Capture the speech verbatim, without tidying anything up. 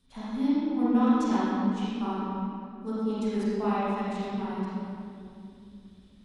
Tell him or not tell him? She thought, looking into his quiet, affectionate eyes.